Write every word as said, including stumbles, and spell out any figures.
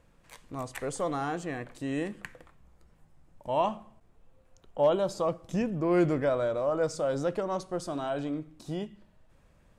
Nosso personagem aqui. Ó. Olha só que doido, galera. Olha só, esse daqui é o nosso personagem. Que